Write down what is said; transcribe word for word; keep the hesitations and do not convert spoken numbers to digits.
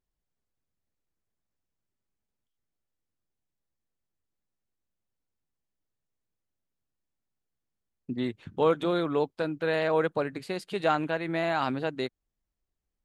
जी। और जो लोकतंत्र है और ये पॉलिटिक्स है, इसकी जानकारी मैं हमेशा देख